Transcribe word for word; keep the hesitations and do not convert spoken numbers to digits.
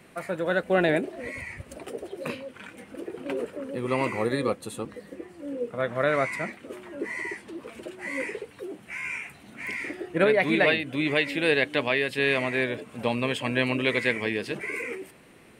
আচ্ছা যোগাযোগ করে নেবেন। এগুলো আমার ঘরেরই বাচ্চা, সব আপনার ঘরের বাচ্চা। এরা ভাই একই ভাই, দুই ভাই ছিল। এর একটা ভাই আছে আমাদের দমদমে সঞ্জয় মণ্ডলের কাছে, এক ভাই আছে।